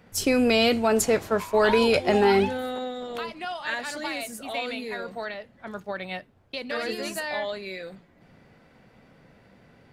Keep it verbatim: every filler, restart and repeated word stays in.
Two mid, one's hit for forty, oh, and then... No. I, no, I, Ashley, I don't buy it. He's aiming. You. I report it. I'm reporting it. Yeah, no, this is all you.